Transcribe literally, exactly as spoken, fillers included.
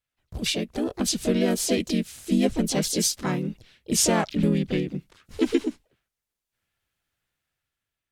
projektet, og selvfølgelig at se de fire fantastiske drenge, især Louis Baby.